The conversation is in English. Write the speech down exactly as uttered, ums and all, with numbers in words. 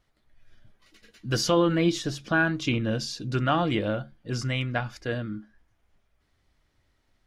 The solanaceous plant genus "Dunalia" is named after him.